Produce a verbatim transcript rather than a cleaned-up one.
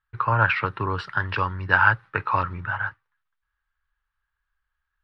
که کارش را درست انجام میدهد به کار میبرد.